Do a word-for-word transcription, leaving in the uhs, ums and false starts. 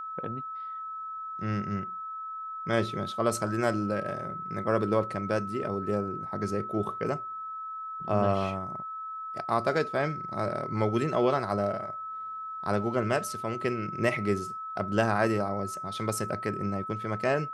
فاهمني؟ امم ماشي ماشي خلاص، خلينا ال- نجرب اللي هو الكامبات دي، او اللي هي حاجه زي كوخ كده. ماشي. آه اعتقد فاهم، آه، موجودين اولا على على جوجل مابس، فممكن نحجز قبلها عادي عوز- عشان بس نتاكد ان هيكون في مكان.